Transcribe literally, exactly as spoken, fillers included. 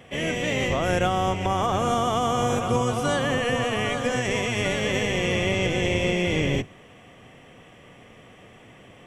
फरामा गुजर